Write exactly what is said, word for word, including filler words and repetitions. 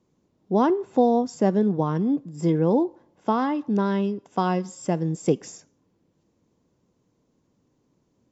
one four seven one zero five nine five seven six